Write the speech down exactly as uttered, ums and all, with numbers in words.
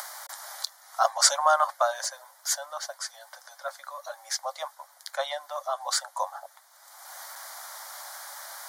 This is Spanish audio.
Ambos hermanos padecen sendos accidentes de tráfico al mismo tiempo, cayendo ambos en coma.